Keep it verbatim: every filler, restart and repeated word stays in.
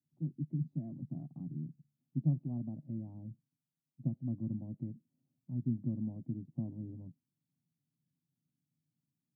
that you can share with our audience? We talked a lot about A I. We talked about go-to-market. I think go-to-market is probably the most